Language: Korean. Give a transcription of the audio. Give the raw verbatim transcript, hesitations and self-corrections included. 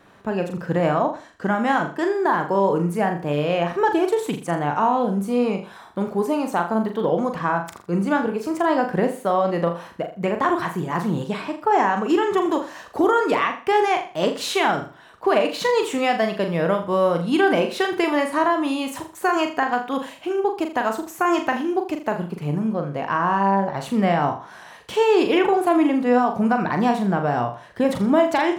하기가 좀 그래요. 그러면 끝나고 은지한테 한마디 해줄 수 있잖아요. 아, 은지 너무 고생했어. 아까 근데 또 너무 다 은지만 그렇게 칭찬하기가 그랬어. 근데 너 내, 내가 따로 가서 나중에 얘기할 거야. 뭐 이런 정도, 그런 약간의 액션, 그 액션이 중요하다니까요, 여러분. 이런 액션 때문에 사람이 속상했다가 또 행복했다가 속상했다 행복했다 그렇게 되는 건데, 아, 아쉽네요. 케이 일공삼일 님도요, 공감 많이 하셨나봐요. 그냥 정말 짧,